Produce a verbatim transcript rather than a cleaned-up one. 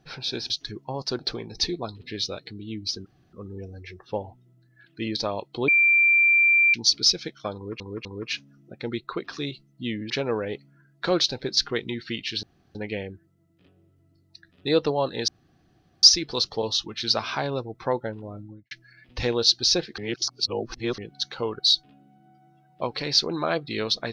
Differences to auto between the two languages that can be used in Unreal Engine four. These are Blue specific language, language that can be quickly used to generate code snippets to create new features in a game. The other one is C plus plus, which is a high-level programming language tailored specifically for experienced coders. Okay, so in my videos I